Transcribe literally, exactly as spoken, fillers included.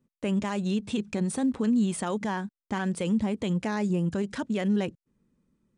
定價已貼近新盤二手價，但整體定價仍具吸引力。